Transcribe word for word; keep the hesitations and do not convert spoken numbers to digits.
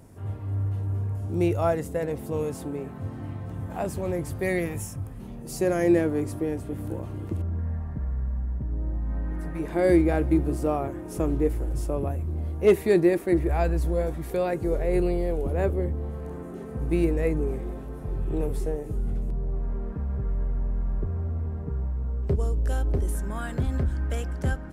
Meet artists that influence me. I just want to experience shit I ain't never experienced before. To be heard, you gotta be bizarre, something different. So like, if you're different, if you're out of this world, if you feel like you're an alien, whatever, be an alien. You know what I'm saying? Woke up this morning, baked up